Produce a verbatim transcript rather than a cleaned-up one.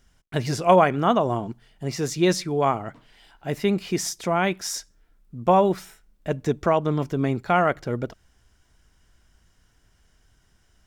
And he says, oh, I'm not alone. And he says, yes, you are. I think he strikes both at the problem of the main character, but